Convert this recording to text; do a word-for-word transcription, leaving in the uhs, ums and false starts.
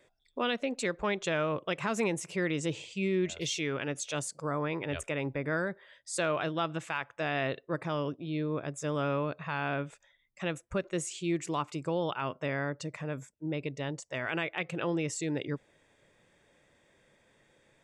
Well, and I think to your point, Joe, like housing insecurity is a huge yeah. issue and it's just growing and yep. it's getting bigger. So I love the fact that Raquel, you at Zillow have kind of put this huge lofty goal out there to kind of make a dent there. And I, I can only assume that you're